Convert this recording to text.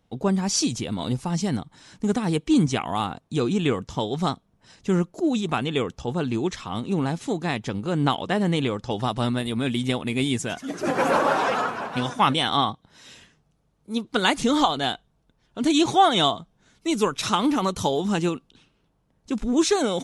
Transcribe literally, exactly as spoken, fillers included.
我观察细节嘛，我就发现呢，那个大爷鬓角啊有一绺头发，就是故意把那绺头发留长，用来覆盖整个脑袋的那绺头发。朋友们有没有理解我那个意思？那个画面啊，你本来挺好的，他一晃悠，那撮长长的头发就就不慎